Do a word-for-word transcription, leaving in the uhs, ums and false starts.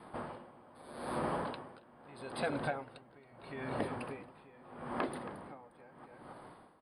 These are ten pound from B and Q, from B and Q.